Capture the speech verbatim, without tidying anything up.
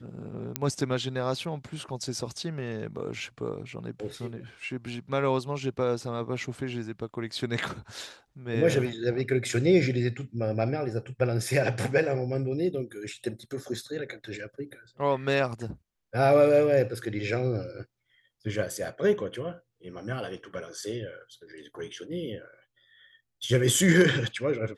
Euh, moi, c'était ma génération en plus quand c'est sorti, mais bah, je sais pas, j'en ai, j'en Aussi. ai, j'ai- j'ai- malheureusement, j'ai pas, ça m'a pas chauffé, je les ai pas collectionnés, quoi. Et Mais moi, euh, j'avais, je les avais collectionnés et je les ai toutes, ma, ma mère les a toutes balancées à la poubelle à un moment donné. Donc, euh, j'étais un petit peu frustré là, quand j'ai appris que. oh merde. Ah ouais, ouais, ouais, parce que les gens, euh, déjà, c'est après, quoi, tu vois. Et ma mère, elle avait tout balancé euh, parce que je les ai collectionnés. euh. Si j'avais su, tu vois, j'aurais fait